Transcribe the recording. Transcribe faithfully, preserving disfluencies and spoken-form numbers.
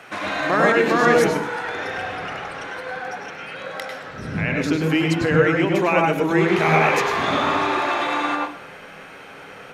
Murray first. Anderson feeds Perry. He'll try the three. Got it.